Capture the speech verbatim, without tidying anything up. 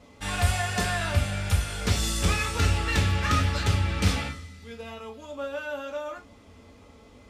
Without a woman or